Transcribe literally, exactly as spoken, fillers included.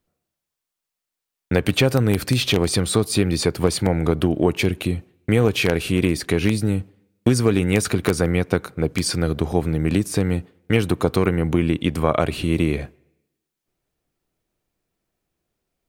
Напечатанные в тысяча восемьсот семьдесят восьмом году очерки «Мелочи архиерейской жизни» вызвали несколько заметок, написанных духовными лицами, между которыми были и два архиерея.